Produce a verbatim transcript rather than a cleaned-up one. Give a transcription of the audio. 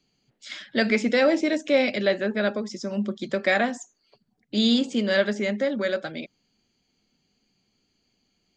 Lo que sí te debo decir es que las Islas Galápagos sí son un poquito caras y si no eres residente, el vuelo también.